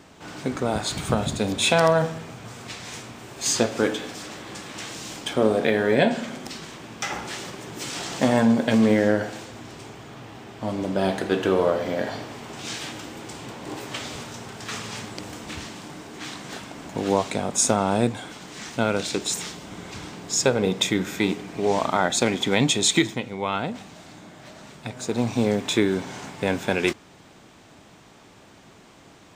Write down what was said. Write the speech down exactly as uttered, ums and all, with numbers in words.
a glassed frost-in shower, separate toilet area, and a mirror on the back of the door here. We'll walk outside. Notice it's seventy-two feet, or seventy-two inches, excuse me, wide. Exiting here to the infinity.